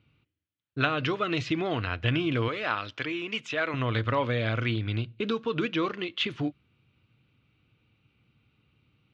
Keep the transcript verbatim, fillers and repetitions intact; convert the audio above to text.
La giovane Simona, Danilo e altri iniziarono le prove a Rimini e dopo due giorni ci fu